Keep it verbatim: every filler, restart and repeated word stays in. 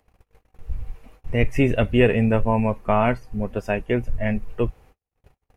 Taxis appear in the form of cars, motorcycles and tuk-tuks.